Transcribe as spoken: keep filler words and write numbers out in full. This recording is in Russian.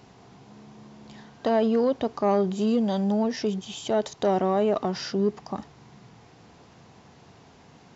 тойота калдина ноль шестьдесят вторая ошибка